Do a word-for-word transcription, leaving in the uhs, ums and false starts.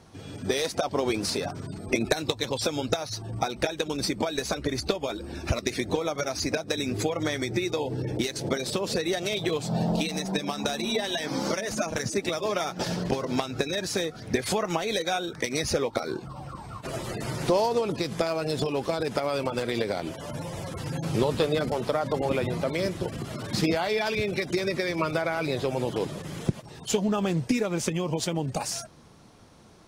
de esta provincia. En tanto que José Montaz, alcalde municipal de San Cristóbal, ratificó la veracidad del informe emitido y expresó serían ellos quienes demandarían la empresa recicladora por mantenerse de forma ilegal en ese local. Todo el que estaba en esos locales estaba de manera ilegal. No tenía contrato con el ayuntamiento. Si hay alguien que tiene que demandar a alguien, somos nosotros. Eso es una mentira del señor José Montaz.